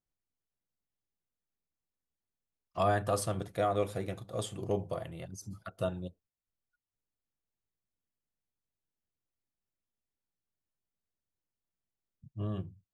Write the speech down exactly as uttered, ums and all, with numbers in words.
اه يعني انت اصلا بتتكلم عن دول الخليج، انا كنت اقصد اوروبا، يعني اسمع حتى ان. امم